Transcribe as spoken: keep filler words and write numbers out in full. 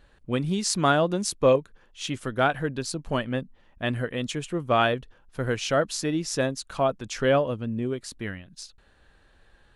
When he smiled and spoke, she forgot her disappointment, and her interest revived, for her sharp city sense caught the trail of a new experience.